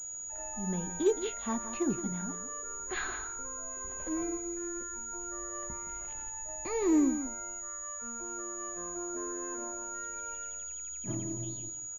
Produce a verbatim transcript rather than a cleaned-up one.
You may each have two for now. mm. Mm.